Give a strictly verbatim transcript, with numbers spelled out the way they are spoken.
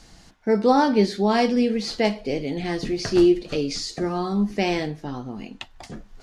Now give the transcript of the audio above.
Her blog is widely respected and has received a strong fan following.